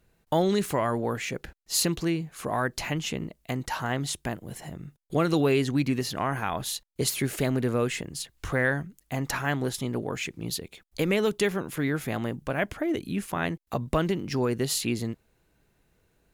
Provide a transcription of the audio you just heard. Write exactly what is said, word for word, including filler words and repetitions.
only for our worship, simply for our attention and time spent with Him. One of the ways we do this in our house is through family devotions, prayer, and time listening to worship music. It may look different for your family, but I pray that you find abundant joy this season